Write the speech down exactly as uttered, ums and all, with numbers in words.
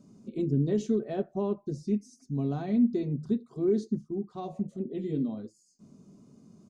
International Airport besitzt Moline den drittgrößten Flughafen von Illinois.